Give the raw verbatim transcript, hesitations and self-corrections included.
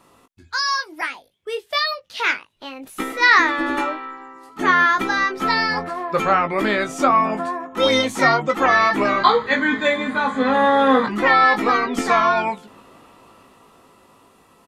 All right, we found Cat, and so, problem solved. The problem is solved. We, we solved the problem. Oh, everything is awesome. Problem solved.